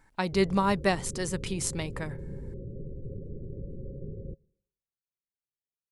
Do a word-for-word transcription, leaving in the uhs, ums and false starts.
I did my best as a peacemaker.